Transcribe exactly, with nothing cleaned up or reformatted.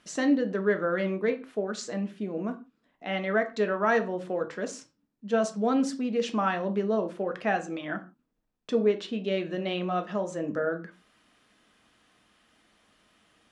descended the river in great force and fume, and erected a rival fortress, just one Swedish mile below Fort Casimir, to which he gave the name of Helsingborg.